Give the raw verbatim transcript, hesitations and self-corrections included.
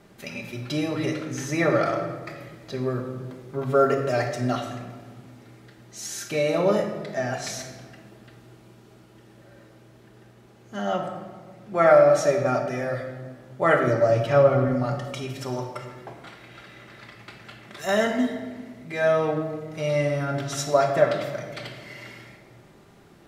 If you do hit zero to re revert it back to nothing. Scale it, S. Uh, well, I'll say about there. Wherever you like, however you want the teeth to look. Then go and select everything.